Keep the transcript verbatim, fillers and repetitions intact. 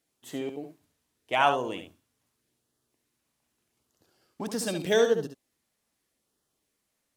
to Galilee. With this imperative